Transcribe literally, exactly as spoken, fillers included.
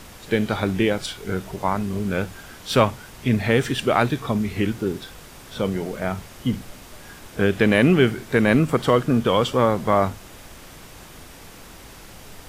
den, der har lært øh, Koranen udenad. Så en hafiz vil aldrig komme i helvedet, som jo er ild. Øh, den, anden, den anden fortolkning, der også var, var